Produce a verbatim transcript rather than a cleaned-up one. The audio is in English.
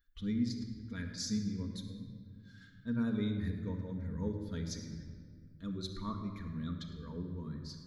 pleased, glad to see me once more, and Eileen had got on her old face again, and was partly come round to her old ways.